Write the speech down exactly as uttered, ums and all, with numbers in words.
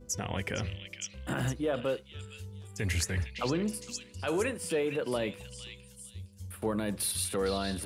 It's not like a. Uh, yeah, but it's interesting. I wouldn't. I wouldn't say that like Fortnite's storylines